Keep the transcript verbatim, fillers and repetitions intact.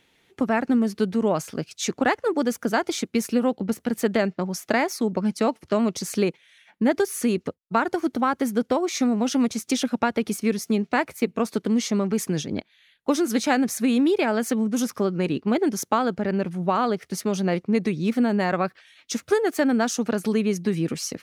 Повернемось до дорослих. Чи коректно буде сказати, що після року безпрецедентного стресу у багатьох, в тому числі недосип, варто готуватись до того, що ми можемо частіше хапати якісь вірусні інфекції, просто тому, що ми виснажені? Кожен, звичайно, в своїй мірі, але це був дуже складний рік. Ми не доспали, перенервували, хтось, може, навіть не доїв на нервах. Чи вплине це на нашу вразливість до вірусів?